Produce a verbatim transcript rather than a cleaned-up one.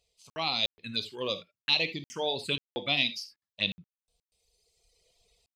thrive in this world of out-of-control central banks and